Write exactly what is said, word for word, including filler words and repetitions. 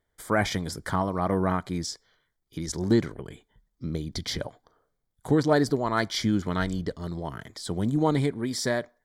refreshing as the Colorado Rockies. It is literally made to chill. Coors Light is the one I choose when I need to unwind. So when you want to hit reset,